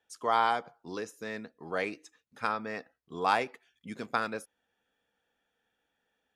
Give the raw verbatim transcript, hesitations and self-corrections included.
subscribe, listen, rate, comment, like. You can find us